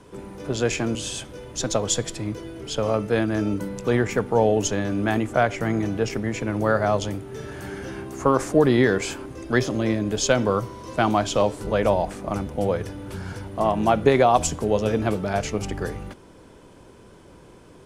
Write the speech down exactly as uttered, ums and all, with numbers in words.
Positions since I was sixteen. So I've been in leadership roles in manufacturing and distribution and warehousing for forty years. Recently in December, found myself laid off, unemployed. Um, my big obstacle was I didn't have a bachelor's degree.